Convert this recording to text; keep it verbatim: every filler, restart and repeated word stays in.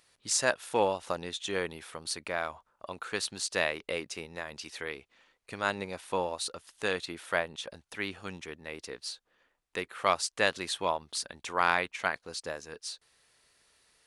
He set forth on his journey from Ségou on Christmas Day eighteen ninety-three, commanding a force of thirty French and three hundred natives. They crossed deadly swamps and dry, trackless deserts.